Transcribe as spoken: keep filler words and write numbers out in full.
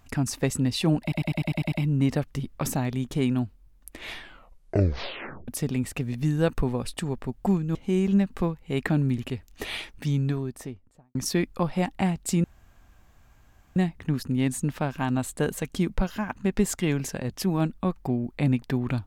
Hans fascination er, er, er netop det at sejle i kano. Fortælling skal vi videre på vores tur på Gudno hælene på Hakon Milke. Vi er nået til Tange og her er Tina Knudsen Jensen fra Randers Stadsarkiv parat med beskrivelser af turen og gode anekdoter.